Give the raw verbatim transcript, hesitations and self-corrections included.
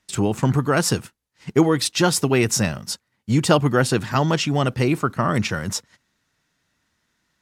tool from Progressive. It works just the way it sounds. You tell Progressive how much you want to pay for car insurance,